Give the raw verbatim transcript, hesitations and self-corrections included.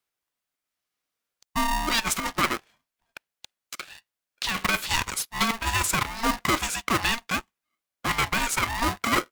¿Quién prefieres? ¿Un envejecer nunca físicamente? ¿Un envejecer nunca